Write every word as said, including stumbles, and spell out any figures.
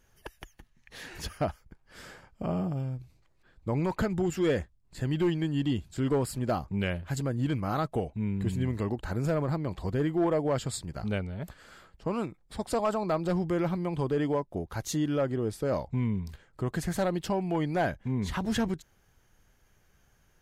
자, 아, 넉넉한 보수에 재미도 있는 일이 즐거웠습니다. 네. 하지만 일은 많았고 음. 교수님은 결국 다른 사람을 한 명 더 데리고 오라고 하셨습니다. 네네. 저는 석사과정 남자 후배를 한 명 더 데리고 왔고 같이 일을 하기로 했어요. 음. 그렇게 세 사람이 처음 모인 날 음. 샤브샤브